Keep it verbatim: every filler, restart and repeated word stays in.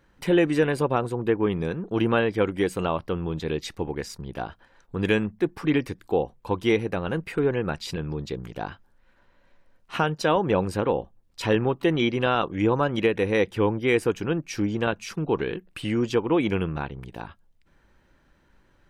텔레비전에서 방송되고 있는 우리말 겨루기에서 나왔던 문제를 짚어보겠습니다. 오늘은 뜻풀이를 듣고 거기에 해당하는 표현을 맞히는 문제입니다. 한자어 명사로 잘못된 일이나 위험한 일에 대해 경계에서 주는 주의나 충고를 비유적으로 이루는 말입니다.